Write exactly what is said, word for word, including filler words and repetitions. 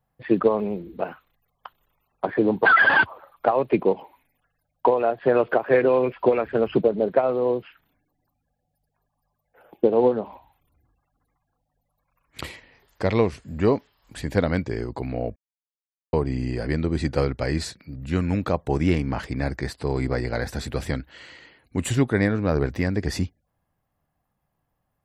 así con, bueno, ha sido un poco caótico. Colas en los cajeros, colas en los supermercados, pero bueno. Carlos, yo, sinceramente, como y habiendo visitado el país, yo nunca podía imaginar que esto iba a llegar a esta situación. Muchos ucranianos me advertían de que sí.